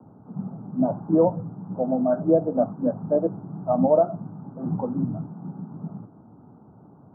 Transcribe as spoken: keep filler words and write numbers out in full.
Nació como María de las Mercedes Zamora en Colima.